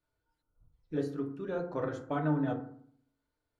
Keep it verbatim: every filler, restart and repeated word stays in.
L'estructura correspon a una